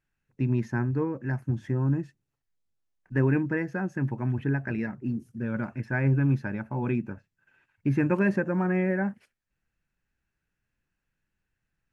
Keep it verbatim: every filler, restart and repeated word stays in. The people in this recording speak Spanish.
optimizando las funciones de una empresa se enfoca mucho en la calidad y de verdad, esa es de mis áreas favoritas. Y siento que de cierta manera